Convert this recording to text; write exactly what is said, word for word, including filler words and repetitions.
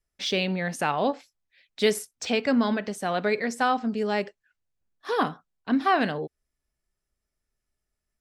shame yourself. Just take a moment to celebrate yourself and be like, huh, I'm having a